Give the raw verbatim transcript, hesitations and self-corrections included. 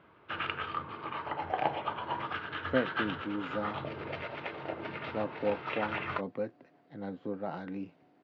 Fred De Souza, Lau Kuo Kwong Robert, and Aziza Ali.